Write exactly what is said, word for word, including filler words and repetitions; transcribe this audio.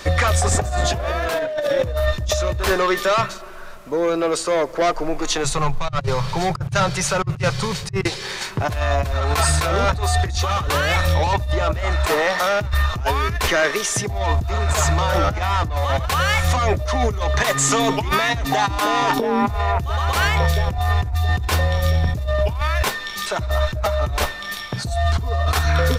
Cazzo sta succedendo? Ci sono delle novità? Boh, non lo so, qua comunque ce ne sono un paio. Comunque tanti saluti a tutti. Eh, un saluto speciale, eh, ovviamente, eh, al carissimo Vince Mangano. Fanculo, pezzo di merda.